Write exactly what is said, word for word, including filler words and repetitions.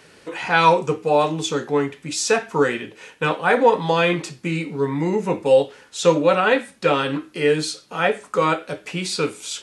how the bottles are going to be separated. Now I want mine to be removable, so what I've done is I've got a piece of